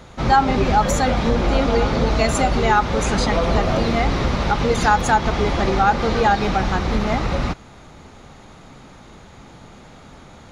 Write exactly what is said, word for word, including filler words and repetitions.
में भी अवसर ढूंढते हुए वो कैसे अपने आप को सशक्त करती है, अपने साथ साथ अपने परिवार को भी आगे बढ़ाती है।